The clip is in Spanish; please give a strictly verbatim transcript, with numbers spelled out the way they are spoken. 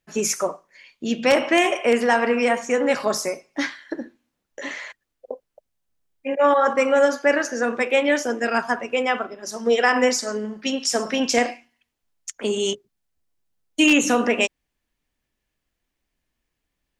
Francisco. Y Pepe es la abreviación de José. Tengo, tengo dos perros que son pequeños, son de raza pequeña porque no son muy grandes, son, un pin- son pincher y sí, son pequeños.